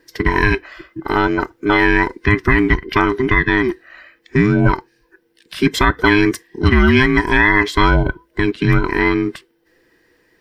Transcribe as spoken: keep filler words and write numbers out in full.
Today, um, my good friend, Jonathan Durkin, who keeps our planes literally in the air, so thank you, and